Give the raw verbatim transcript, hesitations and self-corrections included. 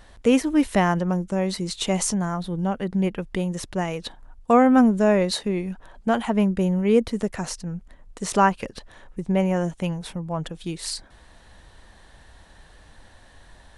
These will be found among those whose chests and arms will not admit of being displayed, or among those who, not having been reared to the custom, dislike it, with many other things from want of use.